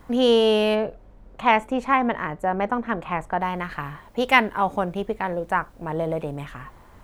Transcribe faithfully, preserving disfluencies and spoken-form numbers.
ทีแคสที่ใช่มันอาจจะไม่ต้องทำแคสก็ได้นะคะพี่กันเอาคนที่พี่กันรู้จักมาเล่นเลยดีไหมคะ